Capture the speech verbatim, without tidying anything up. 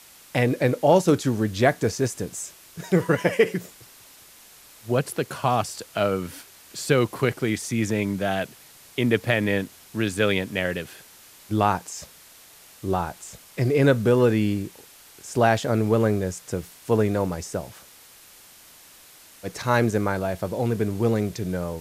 and and also to reject assistance, right? What's the cost of so quickly seizing that independent, resilient narrative? Lots, lots. An inability slash unwillingness to fully know myself. At times in my life, I've only been willing to know